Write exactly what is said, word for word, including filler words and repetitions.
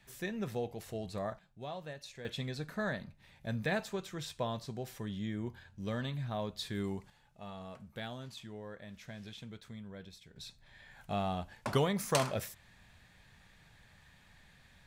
thin the vocal folds are while that stretching is occurring. And that's what's responsible for you learning how to uh, balance your and transition between registers. Uh, going from a th-